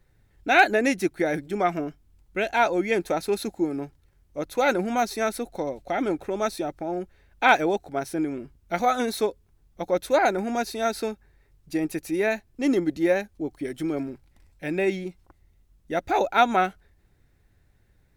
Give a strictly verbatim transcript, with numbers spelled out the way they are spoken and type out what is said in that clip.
na n'ani gye kua adwuma ho. Bere a owie ntoaso sukuu no, ɔtoa ne homasua so kɔ Kwame Nkrumah suapɔn a ɛwɔ Kumase no mu. Ɛhɔ nso, ɔkɔtoa ne homasua so gye nteteyɛ ne nimdeɛ wɔ kua adwuma mu. Ɛnɛ yi, Yapaw ama